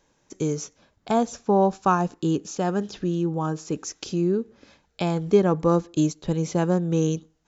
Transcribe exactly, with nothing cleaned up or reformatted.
is S four five eight seven three one six Q and date of birth is twenty seven May